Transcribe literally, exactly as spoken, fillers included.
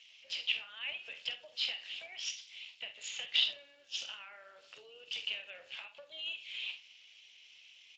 to dry, but double check first that the sections are glued together properly.